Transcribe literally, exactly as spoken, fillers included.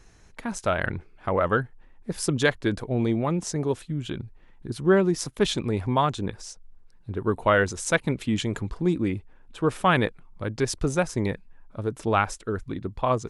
Cast iron, however, if subjected to only one single fusion, is rarely sufficiently homogeneous, and it requires a second fusion completely to refine it by dispossessing it of its last earthly deposit.